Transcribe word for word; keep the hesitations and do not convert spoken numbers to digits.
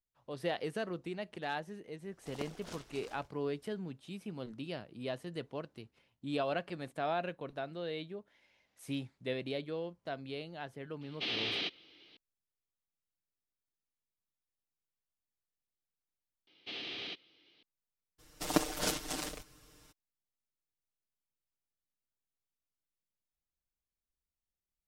O sea, esa rutina que la haces es excelente porque aprovechas muchísimo el día y haces deporte. Y ahora que me estaba recordando de ello, sí, debería yo también hacer lo mismo que vos.